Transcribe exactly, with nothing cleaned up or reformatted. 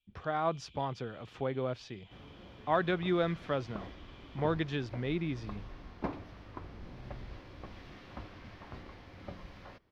proud sponsor of Fuego F C. R W M Fresno, mortgages made easy.